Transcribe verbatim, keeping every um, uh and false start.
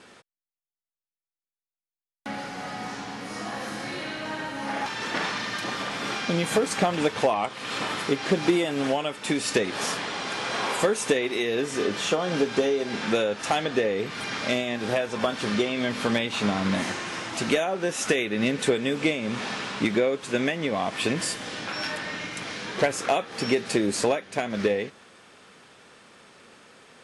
When you first come to the clock, it could be in one of two states. First state is it's showing the day and the time of day, and it has a bunch of game information on there. To get out of this state and into a new game, you go to the menu options, press up to get to select time of day,